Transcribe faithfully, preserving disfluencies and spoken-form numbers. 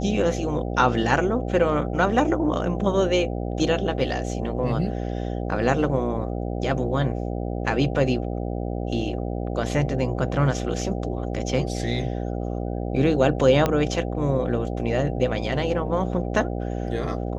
atractivo, así como hablarlo, pero no hablarlo como en modo de tirar la pelada, sino como uh-huh. hablarlo como, ya, pues, weón, avíspate y concéntrate en encontrar una solución, pues, ¿cachai? Sí. Yo creo que igual podríamos aprovechar como la oportunidad de mañana que nos vamos a juntar. Ya.